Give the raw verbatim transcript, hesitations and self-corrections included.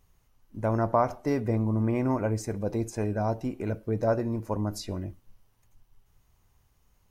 Da una parte vengono meno la riservatezza dei dati e la proprietà dell'informazione.